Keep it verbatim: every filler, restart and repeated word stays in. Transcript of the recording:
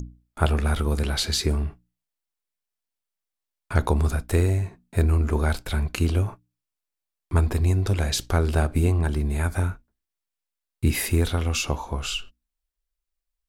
a lo largo de la sesión. Acomódate en un lugar tranquilo, manteniendo la espalda bien alineada y cierra los ojos.